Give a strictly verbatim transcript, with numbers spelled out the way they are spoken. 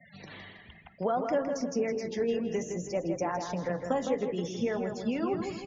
Welcome to Dare to Dream. This is Debbie Dashinger. Pleasure to be here with you.